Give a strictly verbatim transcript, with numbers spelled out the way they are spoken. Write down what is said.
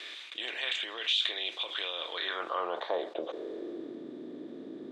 You don't have to be rich, skinny, popular, or even own a cape to